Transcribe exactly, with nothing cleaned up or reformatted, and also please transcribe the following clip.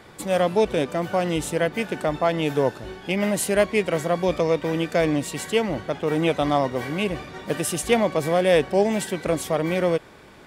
Работы компании Serapit и компании Doka. Именно Serapit разработал эту уникальную систему, которой нет аналогов в мире. Эта система позволяет полностью трансформировать